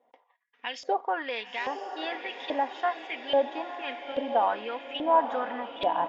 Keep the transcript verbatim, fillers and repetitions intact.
Al suo collega chiese che lasciasse due agenti nel corridoio fino a giorno chiaro.